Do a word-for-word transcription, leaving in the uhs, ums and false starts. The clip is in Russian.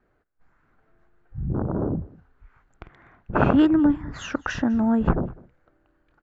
фильмы с шукшиной